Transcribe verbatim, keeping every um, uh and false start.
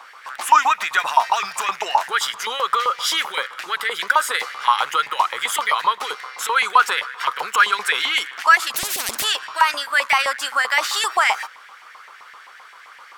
所以我直接下安全带。我是朱二哥，四岁，我体型较细，下安全带会去缩掉阿妈骨，所以我坐学童专用座椅。我是朱祥子，管理会大有机会甲四岁。